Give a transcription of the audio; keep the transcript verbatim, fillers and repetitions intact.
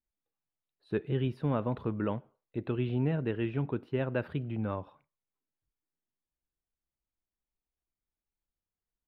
Ce hérisson à ventre blanc est originaire des régions côtières d'Afrique du Nord.